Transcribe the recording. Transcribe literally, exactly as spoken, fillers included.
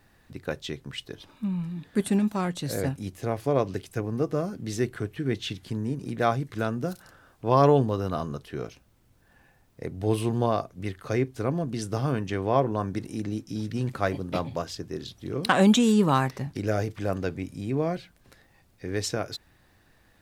dikkat çekmiştir. Hmm, bütünün parçası. Evet, İtiraflar adlı kitabında da bize kötü ve çirkinliğin ilahi planda var olmadığını anlatıyor. E, bozulma bir kayıptır ama biz daha önce var olan bir iyili, iyiliğin kaybından bahsederiz diyor. Ha, önce iyi vardı. İlahi planda bir iyi var. E, vesaire.